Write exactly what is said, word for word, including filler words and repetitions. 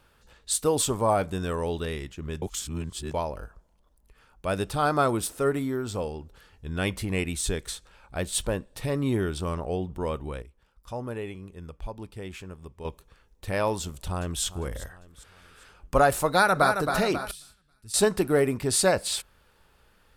still survived in their old age amid squalor. By the time I was thirty years old, in nineteen eighty-six, I'd spent ten years on Old Broadway, culminating in the publication of the book Tales of Times Square. But I forgot about the tapes, disintegrating cassettes.